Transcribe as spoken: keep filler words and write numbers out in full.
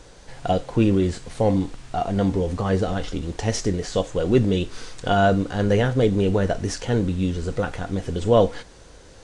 uh, queries from uh, a number of guys that have actually been testing this software with me, um, and they have made me aware that this can be used as a black hat method as well.